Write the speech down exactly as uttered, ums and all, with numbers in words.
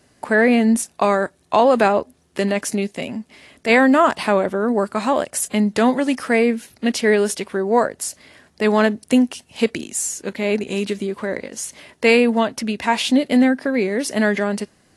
Aquarians are all about the next new thing. They are not, however, workaholics and don't really crave materialistic rewards. They want to think hippies, okay, the age of the Aquarius. They want to be passionate in their careers and are drawn to